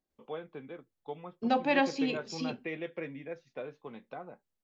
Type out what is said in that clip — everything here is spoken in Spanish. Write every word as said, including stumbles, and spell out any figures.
puedo entender. ¿Cómo es No, posible pero que sí, tengas una sí. tele prendida si está desconectada?